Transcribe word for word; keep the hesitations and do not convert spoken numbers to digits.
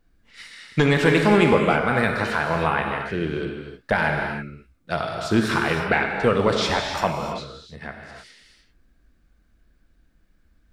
หนึ่งในเทรนด์ที่เข้ามามีบทบาทมากในการค้าขายออนไลน์เนี่ยคือการซื้อขายแบบที่เราเรียกว่า chat commerce นะครับ